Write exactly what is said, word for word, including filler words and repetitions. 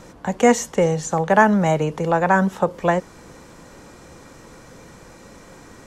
Aquest és el gran mèrit i la gran feblesa